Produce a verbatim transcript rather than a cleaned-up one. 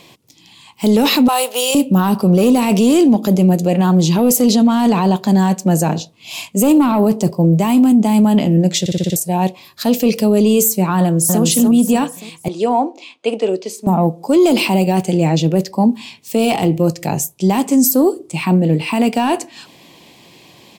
هلو حبايبي، معاكم ليلى عقيل مقدمة برنامج هوس الجمال على قناة مزاج. زي ما عودتكم دايما دايما انه نكشف اسرار خلف الكواليس في عالم السوشيال ميديا. اليوم تقدروا تسمعوا كل الحلقات اللي عجبتكم في البودكاست. لا تنسوا تحملوا الحلقات